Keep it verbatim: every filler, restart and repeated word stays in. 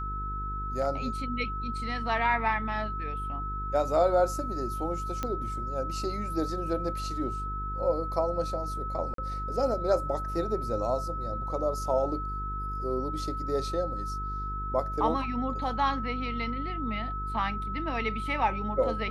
Yani içinde içine zarar vermez diyorsun. Ya zarar verse bile sonuçta şöyle düşün. Yani bir şeyi yüz derecenin üzerinde pişiriyorsun. O kalma şansı yok. Kalma. E zaten biraz bakteri de bize lazım. Yani bu kadar sağlıklı bir şekilde yaşayamayız. Bakteri Ama yumurtadan zehirlenilir mi? Sanki değil mi? Öyle bir şey var. Yumurta zehirleniyor.